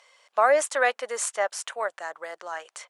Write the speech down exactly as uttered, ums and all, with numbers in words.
Boreas directed his steps toward that red light.